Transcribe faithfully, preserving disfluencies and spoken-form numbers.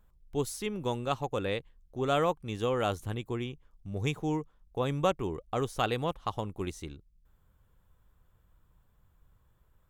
পশ্চিম গংগাসকলে কোলাৰক নিজৰ ৰাজধানী কৰি মহীশূৰ, কইম্বাটুৰ আৰু চালেমত শাসন কৰিছিল।